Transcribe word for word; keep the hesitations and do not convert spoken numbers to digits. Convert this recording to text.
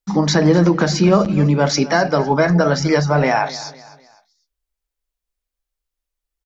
Conseller d'Educació i Universitat del Govern de les Illes Balears.